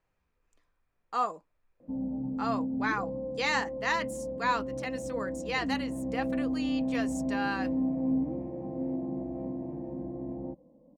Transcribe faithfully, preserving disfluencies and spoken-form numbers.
Oh. Oh, wow. Yeah, that's... Wow, the Ten of Swords. Yeah, that is definitely just, uh...